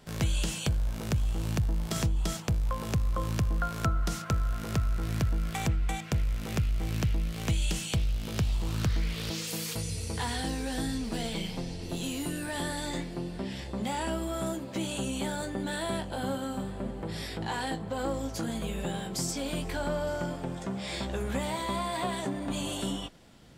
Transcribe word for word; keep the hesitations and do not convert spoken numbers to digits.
When your arms take hold around me,